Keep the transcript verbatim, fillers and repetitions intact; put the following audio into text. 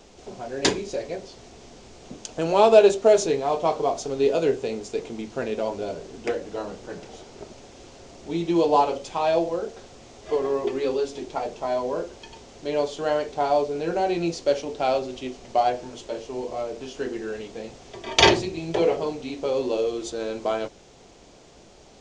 one hundred eighty seconds. And while that is pressing, I'll talk about some of the other things that can be printed on the direct-to-garment printers. We do a lot of tile work, photorealistic type tile work, made on ceramic tiles, and they're not any special tiles that you have to buy from a special uh, distributor or anything. Basically, you can go to Home Depot, Lowe's, and buy them.